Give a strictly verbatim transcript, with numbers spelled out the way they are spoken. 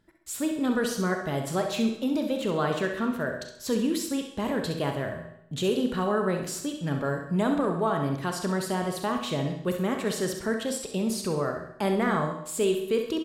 Sleep Number smart beds let you individualize your comfort, so you sleep better together. J D Power ranks Sleep Number number one in customer satisfaction with mattresses purchased in-store. And now, save fifty